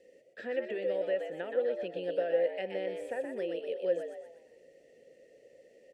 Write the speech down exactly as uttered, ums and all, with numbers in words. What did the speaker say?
kind of doing all this and not really thinking about it, and then suddenly it was